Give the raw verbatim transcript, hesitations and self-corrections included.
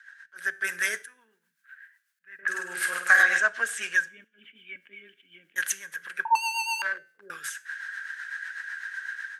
pues depende de tu, de tu fortaleza, pues sigues viendo el siguiente y el siguiente y el siguiente, porque